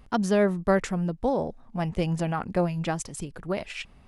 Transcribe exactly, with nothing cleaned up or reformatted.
Observe Bertram the Bull when things are not going just as he could wish.